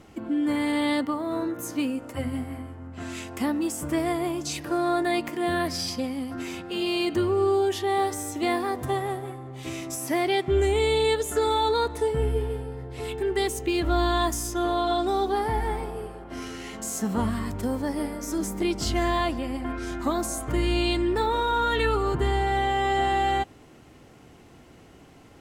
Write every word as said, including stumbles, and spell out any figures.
Небом цвіте, там містечко найкраще і дуже святе, серед нив золотих, де співа соловей, сватове зустрічає гостинно людей.